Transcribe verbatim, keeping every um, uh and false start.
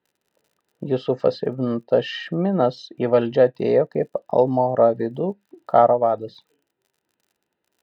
Jusufas ibn Tašminas į valdžią atėjo kaip Almoravidų karo vadas.